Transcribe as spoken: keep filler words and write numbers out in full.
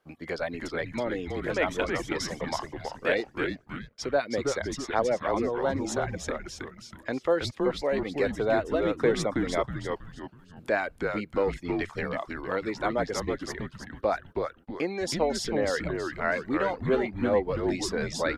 because I need to make money because I'm going to be a single mom, right? right? So that makes so that sense. Makes sense. However, on the Lenny side of things, and first, before I even get to that, let me clear something up that we both need to clear up, or at least I'm not going to speak for you. But in this whole scenario, all right, we don't really know what Lisa is like